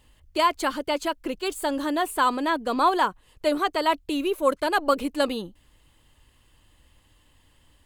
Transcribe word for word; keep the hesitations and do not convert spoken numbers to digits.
त्या चाहत्याच्या क्रिकेट संघानं सामना गमावला तेव्हा त्याला टीव्ही फोडताना बघितलं मी.